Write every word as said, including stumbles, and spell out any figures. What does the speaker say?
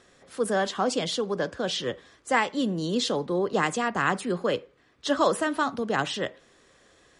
负责朝鲜事务的特使在印尼首都雅加达聚会之后，三方都表示